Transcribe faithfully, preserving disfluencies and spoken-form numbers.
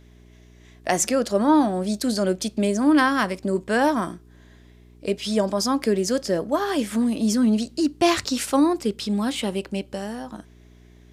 Parce qu'autrement, on vit tous dans nos petites maisons, là, avec nos peurs, et puis en pensant que les autres, waouh, ils, ils ont une vie hyper kiffante, et puis moi, je suis avec mes peurs.